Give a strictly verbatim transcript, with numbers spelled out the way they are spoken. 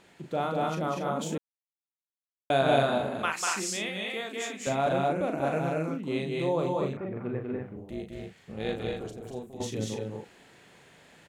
tutta, diciamo, eh, massime che recitare per raccogliendo i delle fonti. Non è che queste fonti siano